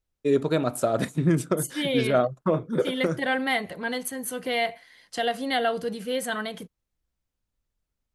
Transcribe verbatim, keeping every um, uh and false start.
e poche mazzate, Sì, diciamo. sì, letteralmente, ma nel senso che, cioè, alla fine l'autodifesa non è che